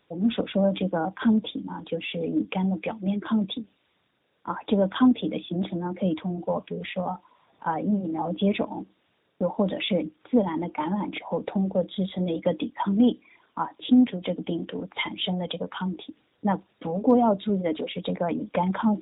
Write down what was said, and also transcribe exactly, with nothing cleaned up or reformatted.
我们所说的这个抗体呢，就是乙肝的表面抗体啊。这个抗体的形成呢，可以通过比如说啊疫苗接种，又或者是自然的感染之后，通过自身的一个抵抗力啊，清除这个病毒产生的这个抗体。那不过要注意的就是这个乙肝抗体